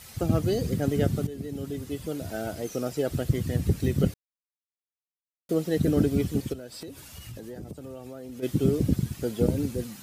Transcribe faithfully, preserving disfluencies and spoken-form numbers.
হবে এখান থেকে আপনাদের যে নোটিফিকেশন আইকন আছে আপনাকে এখানে ক্লিক করতে হবে। একটি নোটিফিকেশন চলে আসছে যে Hasanur Rahman invite to join